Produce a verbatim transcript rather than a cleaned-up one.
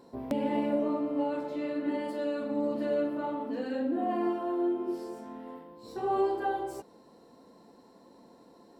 Waarom word je met de woede van de mens, zodat